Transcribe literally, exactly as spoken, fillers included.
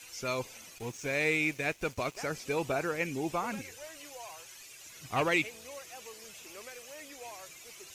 So we'll say that the Bucks are still better and move on here. Alrighty. In your evolution, no matter where you are with the